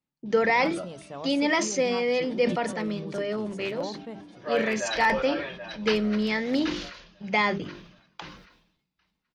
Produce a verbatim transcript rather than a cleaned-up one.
Doral tiene la sede del Departamento de Bomberos y Rescate de Miami-Dade.